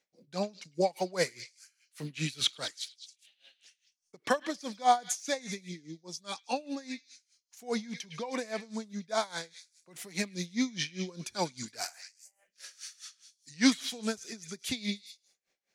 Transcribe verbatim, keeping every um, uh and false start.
Don't walk away from Jesus Christ. The purpose of God saving you was not only for you to go to heaven when you die, but for him to use you until you die. Usefulness is the key